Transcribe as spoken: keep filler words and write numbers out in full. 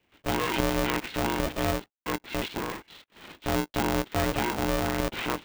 Whereas the next one is exercise. So don't forget about